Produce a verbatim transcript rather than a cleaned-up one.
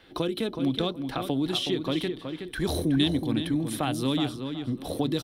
کاری که منتها تفاوتش چیه؟ کاری که توی خونه میکنه، توی اون فضای خود